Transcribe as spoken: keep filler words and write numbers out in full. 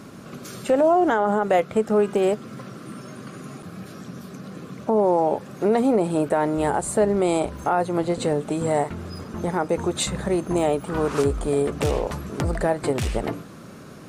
चलो ना वहाँ बैठे थोड़ी देर। ओह नहीं नहीं तानिया, असल में आज मुझे जल्दी है, यहाँ पे कुछ ख़रीदने आई थी वो लेके, तो घर जल्दी जाना।